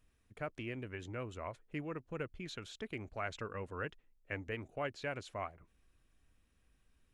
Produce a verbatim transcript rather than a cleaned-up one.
cut the end of his nose off, he would have put a piece of sticking plaster over it and been quite satisfied.